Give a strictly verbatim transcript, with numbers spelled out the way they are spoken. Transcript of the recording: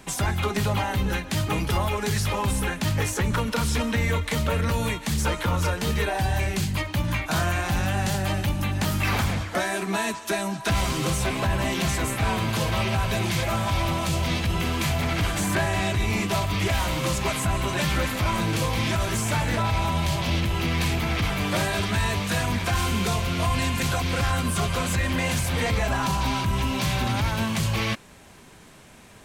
Un sacco di domande, non trovo le risposte. E se incontrassi un Dio che per lui, sai cosa gli direi? Eh, per me te un tango, sebbene io sia stanco non la deluderò. Se rido piango, sguazzando dentro il fango, io risalirò. Per me te un tango, un invito a pranzo, così mi spiegherà.